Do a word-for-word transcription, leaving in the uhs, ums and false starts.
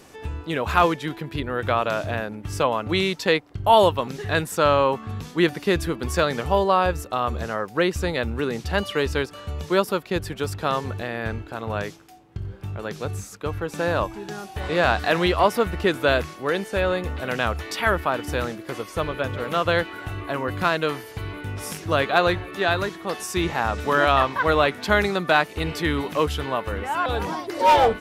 you know, how would you compete in a regatta and so on. We take all of them, and so we have the kids who have been sailing their whole lives um, and are racing and really intense racers. We also have kids who just come and kind of like are like, let's go for a sail. Yeah, and we also have the kids that were in sailing and are now terrified of sailing because of some event or another, and we're kind of like, I like, yeah, I like to call it C HAB. We're um, we're like turning them back into ocean lovers.